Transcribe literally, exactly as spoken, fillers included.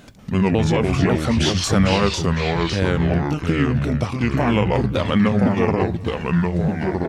من الظرف الخمس سنوات سنوات منطقي يمكن تحقيقه على الأرض أم أنه مجرد أم أنه مجرد